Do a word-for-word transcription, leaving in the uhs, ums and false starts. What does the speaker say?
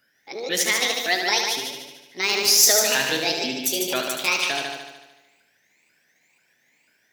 and was having a friend like you, and I am so happy that you two got to catch up.